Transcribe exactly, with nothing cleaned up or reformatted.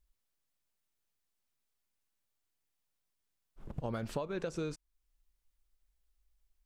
Oh, mein Vorbild, das ist